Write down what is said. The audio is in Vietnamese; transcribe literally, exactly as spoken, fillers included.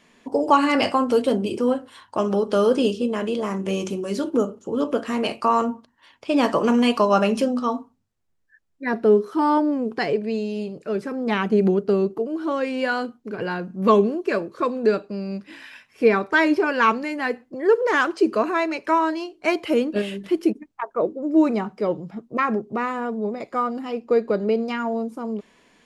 Cũng có hai mẹ con tớ chuẩn bị thôi. Còn bố tớ thì khi nào đi làm về thì mới giúp được, phụ giúp được hai mẹ con. Thế nhà cậu năm nay có gói bánh chưng không? Nhà tớ không, tại vì ở trong nhà thì bố tớ cũng hơi ờ, gọi là vống, kiểu không được ừ, khéo tay cho lắm, nên là lúc nào cũng chỉ có hai mẹ con ý. Ê thế Ừ. thế chính là cậu cũng vui nhở, kiểu ba bố ba bố mẹ con hay quây quần bên nhau xong.